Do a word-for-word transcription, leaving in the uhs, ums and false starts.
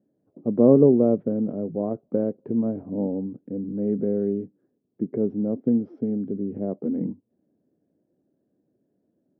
About eleven, I walked back to my home in Mayberry because nothing seemed to be happening.